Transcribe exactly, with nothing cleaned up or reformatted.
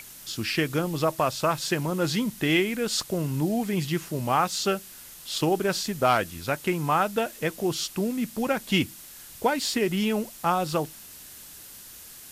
Chegamos a passar semanas inteiras com nuvens de fumaça sobre as cidades. A queimada é costume por aqui. Quais seriam as alternativas?